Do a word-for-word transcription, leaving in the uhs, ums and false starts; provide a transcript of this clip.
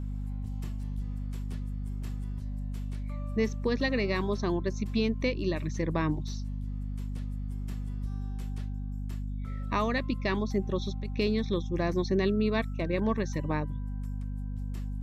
Después la agregamos a un recipiente y la reservamos. Ahora picamos en trozos pequeños los duraznos en almíbar que habíamos reservado.